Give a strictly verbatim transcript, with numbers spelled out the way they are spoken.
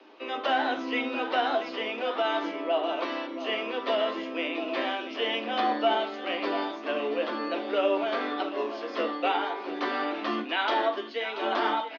Jingle bells, jingle bells, jingle bells rock, jingle bells swing and jingle bells ring, snowing and blowing, a bushels of fun. Now the jingle hop